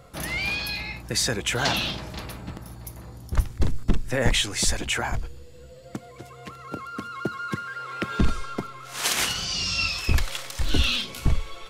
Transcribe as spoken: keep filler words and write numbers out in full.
They set a trap. They actually set a trap.